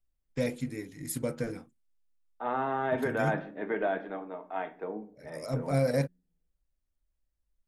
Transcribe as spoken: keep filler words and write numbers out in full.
P E C dele, esse batalhão, Ah, é entendeu? verdade, é verdade. Não, não. Ah, então, é, A- então. a- é